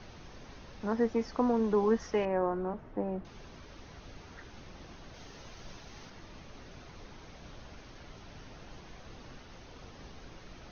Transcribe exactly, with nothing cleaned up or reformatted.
No sé si es como un dulce o no sé.